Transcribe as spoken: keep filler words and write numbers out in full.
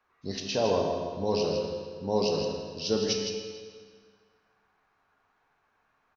Nie chciałam, może, może, żebyś...